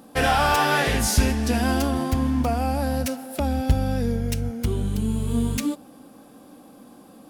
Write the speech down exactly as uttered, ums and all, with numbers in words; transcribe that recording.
And I'd sit down by the fire,